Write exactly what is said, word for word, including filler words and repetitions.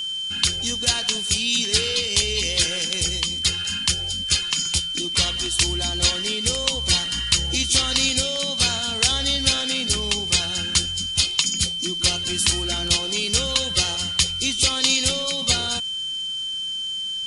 You got to feel it. Your cup is full and running over. It's running over, running, running over. Your cup is full and running over. It's running over.